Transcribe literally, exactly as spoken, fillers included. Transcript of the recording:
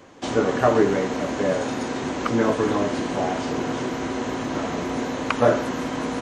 the recovery rate of their, you know, for going to class. And, um, but